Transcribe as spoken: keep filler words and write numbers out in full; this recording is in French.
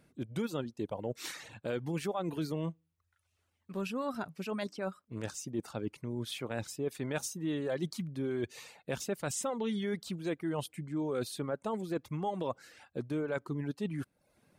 deux invités, pardon. Euh, bonjour Anne Gruson. Bonjour, bonjour Melchior. Merci d'être avec nous sur R C F et merci à l'équipe de R C F à Saint-Brieuc qui vous accueille en studio ce matin. Vous êtes membre de la communauté du